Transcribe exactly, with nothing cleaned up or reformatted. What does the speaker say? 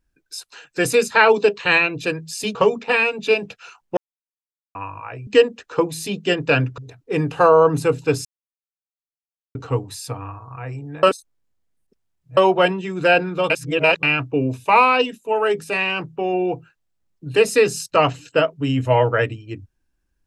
This is how the tangent, cotangent, secant, cosecant, and in terms of the cosine. So when you then look at example five, for example, this is stuff that we've already